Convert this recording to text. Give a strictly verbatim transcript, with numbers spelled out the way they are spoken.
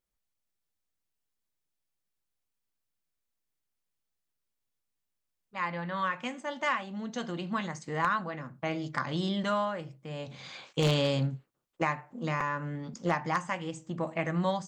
Claro, no, acá en Salta hay mucho turismo en la ciudad, bueno, está el Cabildo, este, eh, la, la, mm, la plaza que es tipo hermosa,